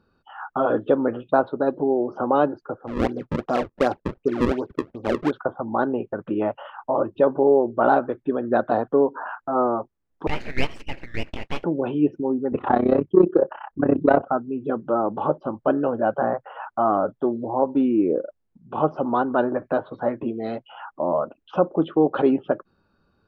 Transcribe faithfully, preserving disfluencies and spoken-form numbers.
हाँ, जब middle class होता है तो समाज उसका सम्मान नहीं करता, उसके आस-पास के लोग, उसकी सोसाइटी उसका सम्मान नहीं करती है और जब वो बड़ा व्यक्ति बन जाता है तो अ, तो वही इस मूवी में दिखाया गया है कि एक मिडल क्लास आदमी जब अ, बहुत संपन्न हो जाता है अ, तो वह भी बहुत सम्मान पाने लगता है सोसाइटी में और सब कुछ वो खरीद सक